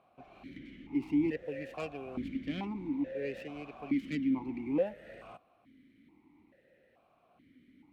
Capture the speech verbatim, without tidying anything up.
essayer les produits frais de Jupiter, on peut essayer les produits frais du nord de Bigorre.